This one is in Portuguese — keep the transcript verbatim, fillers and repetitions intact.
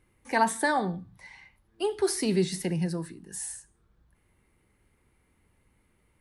que elas são impossíveis de serem resolvidas.